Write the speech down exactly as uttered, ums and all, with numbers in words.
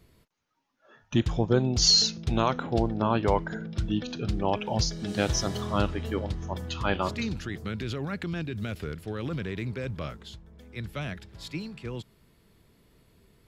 Die Provinz Nakhon Nayok liegt im Nordosten der Zentralregion von Thailand. Steam treatment is a recommended method for eliminating bed bugs. In fact, steam kills